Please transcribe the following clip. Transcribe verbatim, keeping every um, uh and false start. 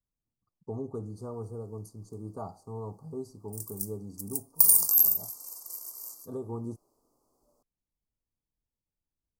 Comunque diciamocela con sincerità, sono paesi comunque in via di sviluppo ancora. Le condizioni